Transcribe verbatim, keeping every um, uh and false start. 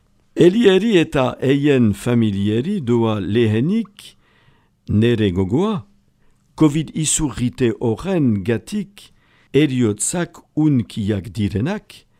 Elieri eta eien familieri doa lehenik nere gogoa, Covid isurrite horren gatik eriotzak unkiak direnak,